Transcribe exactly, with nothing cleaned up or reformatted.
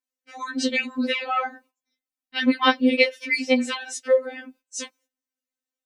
I want to know who they are, and we want you to get three things out of this program. So